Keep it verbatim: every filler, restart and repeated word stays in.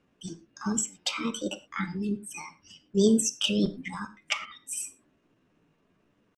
It also charted among the mainstream rock charts.